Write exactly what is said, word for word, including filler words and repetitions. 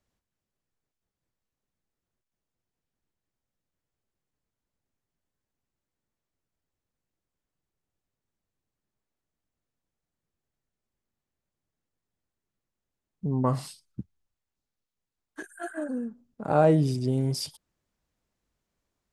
Uma- Ai, gente.